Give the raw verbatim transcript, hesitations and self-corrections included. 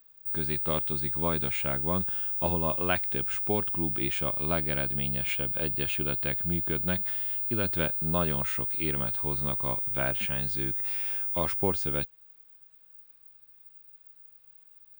közé tartozik Vajdaságban, ahol a legtöbb sportklub és a legeredményesebb egyesületek működnek, illetve nagyon sok érmet hoznak a versenyzők. A sportszövetség